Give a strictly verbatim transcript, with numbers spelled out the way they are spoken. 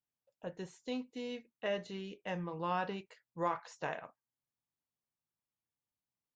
a distinctive, edgy and melodic rock style.